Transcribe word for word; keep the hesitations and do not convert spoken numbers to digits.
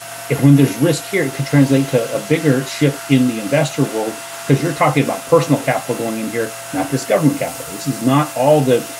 If when there's risk here, it could translate to a bigger shift in the investor world, because you're talking about personal capital going in here, not this government capital. This is not all the